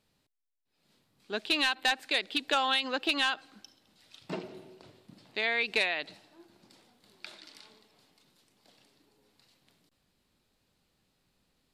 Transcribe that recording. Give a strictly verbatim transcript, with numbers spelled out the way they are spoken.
Looking up, that's good. Keep going, looking up. Very good.